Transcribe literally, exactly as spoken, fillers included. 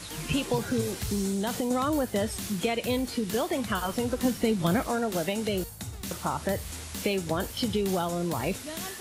people who, nothing wrong with this, get into building housing because they want to earn a living, they want to profit, they want to do well in life.